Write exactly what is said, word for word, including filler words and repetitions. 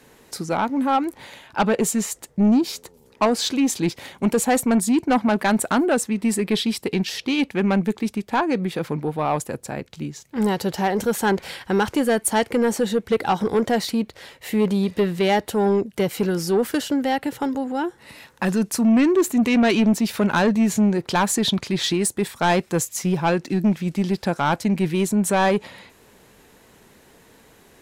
zu sagen haben, aber es ist nicht ausschließlich. Und das heißt, man sieht nochmal ganz anders, wie diese Geschichte entsteht, wenn man wirklich die Tagebücher von Beauvoir aus der Zeit liest. Ja, total interessant. Macht dieser zeitgenössische Blick auch einen Unterschied für die Bewertung der philosophischen Werke von Beauvoir? Also zumindest, indem er eben sich von all diesen klassischen Klischees befreit, dass sie halt irgendwie die Literatin gewesen sei,